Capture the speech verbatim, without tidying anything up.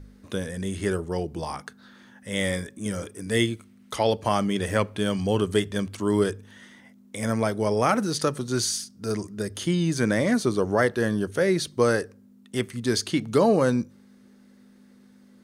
and they hit a roadblock, and you know, and they call upon me to help them, motivate them through it. And I'm like, well, a lot of this stuff is just the the keys and the answers are right there in your face, but if you just keep going,